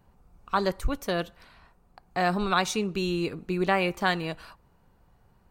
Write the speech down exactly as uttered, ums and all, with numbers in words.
على تويتر هم عايشين بولاية تانية